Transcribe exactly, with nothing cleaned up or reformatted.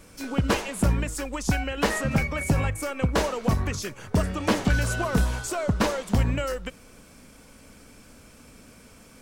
With mittens, I'm missing, wishing, man, listen, I glisten like sun and water while fishing. Bust the move in this word, serve words with nerve.